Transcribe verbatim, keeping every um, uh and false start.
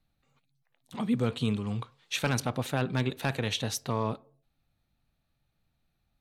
amiből kiindulunk. És Ferenc pápa fel, meg, felkereste ezt a